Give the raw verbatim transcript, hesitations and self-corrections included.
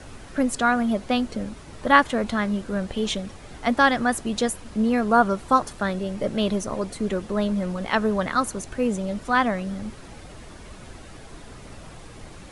Prince Darling had thanked him, but after a time he grew impatient, and thought it must be just mere love of fault-finding that made his old tutor blame him when everyone else was praising and flattering him.